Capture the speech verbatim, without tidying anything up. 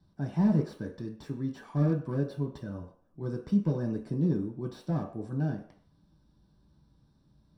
I had expected to reach Hardbread's Hotel, where the people in the canoe would stop overnight.